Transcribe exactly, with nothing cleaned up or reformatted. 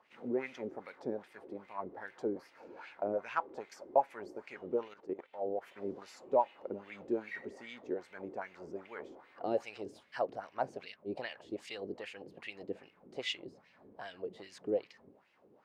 ranging from about ten to fifteen pounds per tooth. Uh, the haptics offers the capability of often able to stop and redo the procedure as many times as they wish. I think it's helped out massively. You can actually feel the difference between the different tissues, um, which is great.